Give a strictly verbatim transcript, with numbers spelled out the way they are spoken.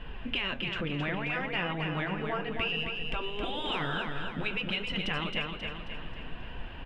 gap between where we are now and where we want to be, the more we begin to doubt